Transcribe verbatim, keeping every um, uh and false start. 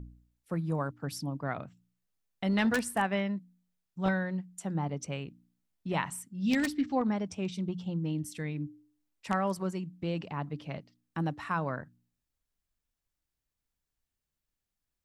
for your personal growth. And number seven, learn to meditate. Yes, years before meditation became mainstream, Charles was a big advocate on the power